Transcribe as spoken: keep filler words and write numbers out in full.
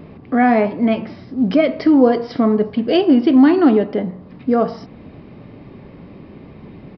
Right, next, get two words from the people. Eh, is it mine or your turn? Yours.